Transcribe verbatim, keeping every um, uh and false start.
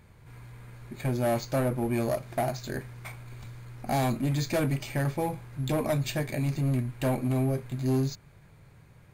because uh, startup will be a lot faster. Um, you just gotta be careful. Don't uncheck anything you don't know what it is.